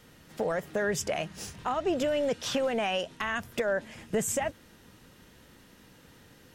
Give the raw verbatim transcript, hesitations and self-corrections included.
For Thursday. I'll be doing the Q and A after the set.